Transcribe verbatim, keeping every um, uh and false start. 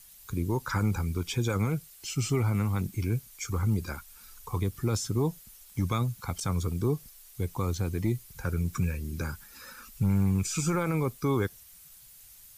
그리고 간담도췌장을 수술하는 일을 주로 합니다. 거기에 플러스로 유방, 갑상선도 외과 의사들이 다루는 분야입니다. 음, 수술하는 것도 외,